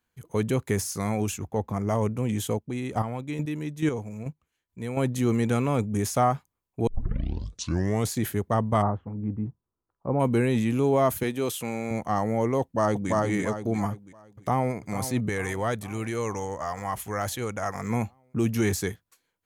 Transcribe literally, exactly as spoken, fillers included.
ọjọ́ kẹsàn-án oṣù kọkànlá ọdún yìí sọ pé àwọn géńdé méjì ọ̀hún ni wọ́n jí omidan náà gbé sá wọ tí wọ́n sì fipá bá a sùn gidi. ọmọbìnrin yìí ló wáá fẹjọ́ sun àwọn ọlọ́pàá agbègbè Ekoma táwọn sì bẹ̀rẹ̀ ìwádìí lórí ọ̀rọ̀ àwọn afurasí ọ̀daràn náà lójú ẹsẹ̀.